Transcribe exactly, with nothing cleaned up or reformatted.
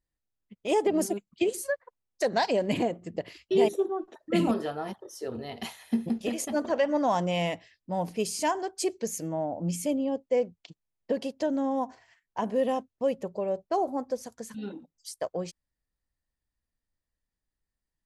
いや、でもそれ、キリストじゃないよねって言ったら、いや、キリストの食べ物じゃないですよね。キリストの食べ物はね、もうフィッシュ&チップスもお店によってギットギトの油っぽいところと、ほんとサクサクした美味しい。